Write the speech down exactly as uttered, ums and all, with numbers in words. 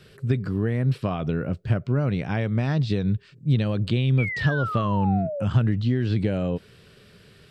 the grandfather of pepperoni. I imagine, you know, a game of telephone a hundred years ago.